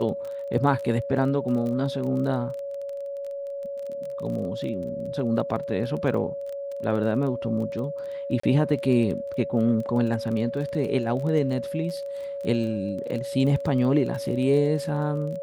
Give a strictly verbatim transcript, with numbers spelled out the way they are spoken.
Es más, quedé esperando como una segunda, como sí, segunda parte de eso, pero la verdad me gustó mucho. Y fíjate que, que con, con el lanzamiento este, el auge de Netflix, el, el cine español y las series han,